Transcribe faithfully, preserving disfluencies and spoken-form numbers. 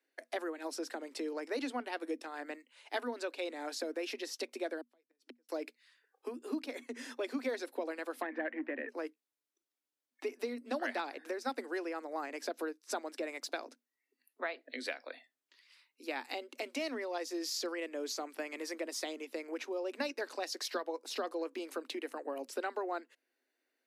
everyone else is coming too. Like, they just wanted to have a good time, and everyone's okay now, so they should just stick together and fight this, because, like, who who cares? Like, who cares if Queller never finds out who did it? Like, they, they, no one right. died. There's nothing really on the line except for someone's getting expelled. Right. Exactly. Yeah, and, and Dan realizes Serena knows something and isn't going to say anything, which will ignite their classic struggle struggle of being from two different worlds. The number one